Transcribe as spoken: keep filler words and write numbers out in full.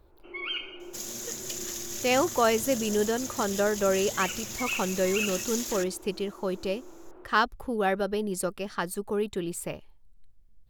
তেওঁ কয় যে বিনোদন খণ্ডৰ দৰেই আতিথ্য খণ্ডইও নতুন পৰিস্থিতিৰ সৈতে খাপ খুউৱাৰ বাবে নিজকে সাজু কৰি তুলিছে।